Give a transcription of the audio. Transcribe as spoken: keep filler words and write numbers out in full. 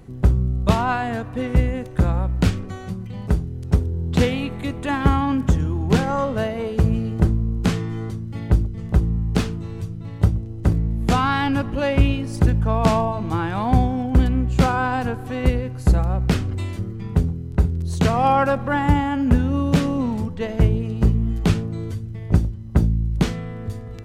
Buy a pickup, take it down to L A, find a place to call my own and try to fix up, start a brand new day.